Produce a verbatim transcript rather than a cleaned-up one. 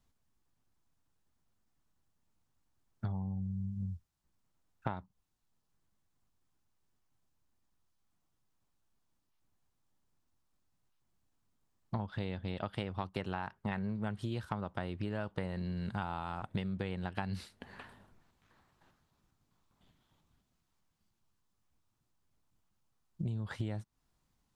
อ๋อครับโอเคโอเคโอเคพอเก็ตละงั้นวันพี่คำต่อไปพี่เลือกเป็นอ่าเมมเบรนละกันนิวเคลียส